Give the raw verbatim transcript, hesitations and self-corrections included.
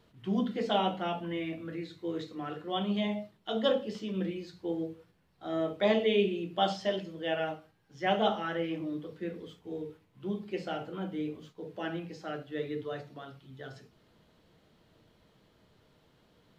दूध के साथ आपने मरीज़ को इस्तेमाल करवानी है। अगर किसी मरीज़ को पहले ही पस सेल्स वगैरह ज़्यादा आ रहे हों तो फिर उसको दूध के साथ ना दे, उसको पानी के साथ जो है ये दवा इस्तेमाल की जा सकती है।